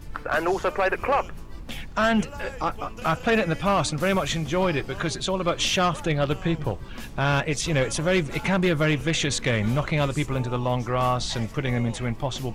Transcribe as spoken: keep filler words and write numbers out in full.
and also played at club. And uh, I, I've played it in the past and very much enjoyed it because it's all about shafting other people. Uh, it's you know it's a very it can be a very vicious game, knocking other people into the long grass and putting them into impossible